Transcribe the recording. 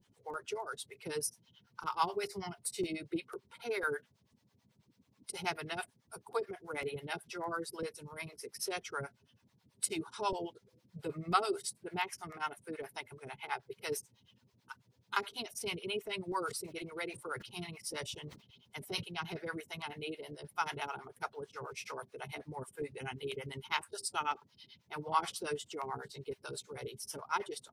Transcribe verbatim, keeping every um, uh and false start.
large yards because I always want to be prepared to have enough equipment ready, enough jars, lids, and rings, et cetera, to hold the most, the maximum amount of food I think I'm going to have, because I can't stand anything worse than getting ready for a canning session and thinking I have everything I need and then find out I'm a couple of jars short, that I have more food than I need, and then have to stop and wash those jars and get those ready. So I just